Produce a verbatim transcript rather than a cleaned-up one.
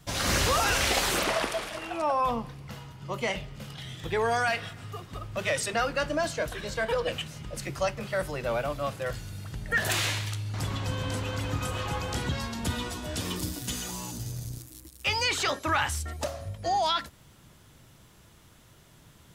Oh. Okay. Okay, we're all right. Okay, so now we've got the mousetraps. We can start building. Let's collect them carefully, though. I don't know if they're... Initial thrust! Or